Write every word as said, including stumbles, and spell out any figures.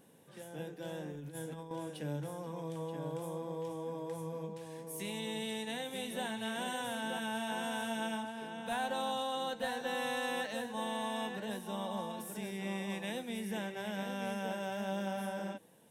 به قلب نوکران سینه میزنم، برا دل امام رضا سینه میزنم.